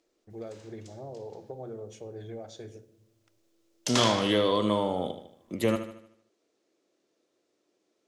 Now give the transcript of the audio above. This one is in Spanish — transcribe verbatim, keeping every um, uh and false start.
rural turismo, ¿no? ¿O, o cómo lo sobrellevas eso? No, yo no, yo no